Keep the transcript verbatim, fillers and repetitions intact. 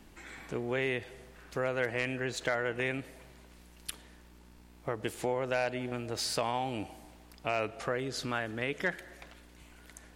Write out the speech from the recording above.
the way Brother Henry started in, or before that, even the song, I'll Praise My Maker.